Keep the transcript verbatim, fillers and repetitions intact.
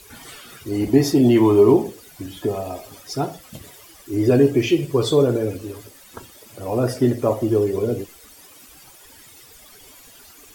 Et ils baissaient le niveau de l'eau, jusqu'à ça, et ils allaient pêcher du poisson à la mer. Alors là, c'était une partie de rigolade.